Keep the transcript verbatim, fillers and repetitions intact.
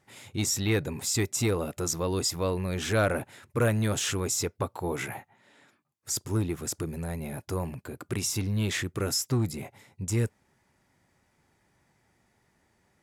и следом все тело отозвалось волной жара, пронесшегося по коже. Всплыли воспоминания о том, как при сильнейшей простуде дед